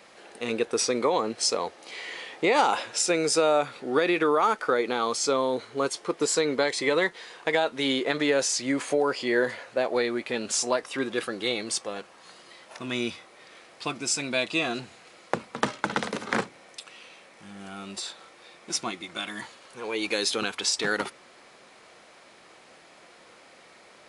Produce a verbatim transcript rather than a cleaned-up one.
and get this thing going. So yeah, this thing's uh, ready to rock right now, so let's put this thing back together. I got the M V S U four here, that way we can select through the different games, but let me plug this thing back in. And this might be better, that way you guys don't have to stare at a